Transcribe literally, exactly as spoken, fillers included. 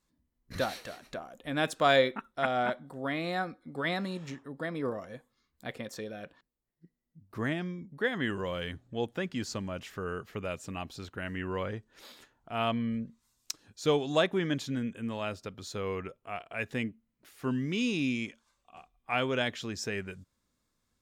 dot dot dot, and that's by uh, Graham Grammy Grammy Roy. I can't say that. Graham Grammy Roy. Well, thank you so much for for that synopsis, Grammy Roy. Um, so like we mentioned in, in the last episode, I, I think for me, I would actually say that